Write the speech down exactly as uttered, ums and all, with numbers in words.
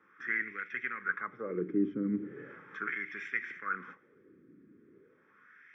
We're taking up the capital allocation to eighty-six point